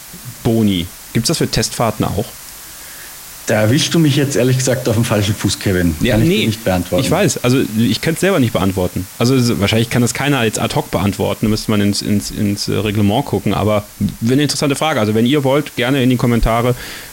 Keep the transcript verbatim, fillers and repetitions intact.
Boni. Gibt es das für Testfahrten auch? Da erwischst du mich jetzt ehrlich gesagt auf dem falschen Fuß, Kevin. Ja, kann ich nee, nicht beantworten. Ich weiß, also ich kann es selber nicht beantworten. Also wahrscheinlich kann das keiner jetzt ad hoc beantworten, da müsste man ins, ins, ins Reglement gucken, aber eine interessante Frage. Also wenn ihr wollt, gerne in die Kommentare